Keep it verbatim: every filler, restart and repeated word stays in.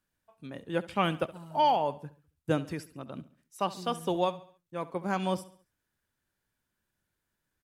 mig. Jag klarar inte uh. av den tystnaden. Sasha mm. sov. Jakob hemma hos